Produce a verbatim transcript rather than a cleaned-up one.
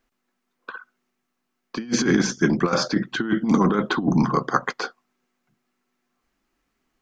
Diese ist in Plastiktüten oder Tuben verpackt.